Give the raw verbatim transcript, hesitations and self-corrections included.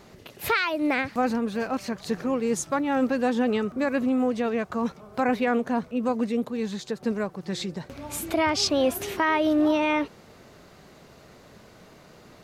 Fajna. Uważam, że Orszak Trzy Króli jest wspaniałym wydarzeniem. Biorę w nim udział jako parafianka i Bogu dziękuję, że jeszcze w tym roku też idę. Strasznie jest fajnie.